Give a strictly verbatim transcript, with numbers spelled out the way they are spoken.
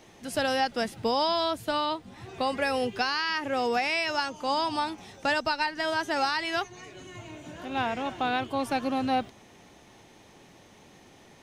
Tú se lo des a tu esposo, compren un carro, beban, coman, pero pagar deudas es válido. Claro, pagar cosas que uno no...